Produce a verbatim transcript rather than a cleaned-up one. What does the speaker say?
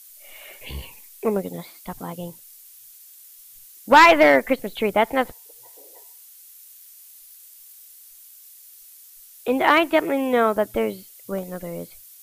Oh my goodness, stop lagging. Why is there a Christmas tree? That's not... And I definitely know that there's... Wait, no, there is.